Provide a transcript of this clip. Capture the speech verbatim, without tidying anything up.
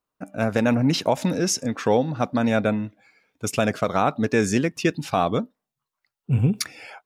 äh, wenn er noch nicht offen ist in Chrome, hat man ja dann das kleine Quadrat mit der selektierten Farbe. Mhm.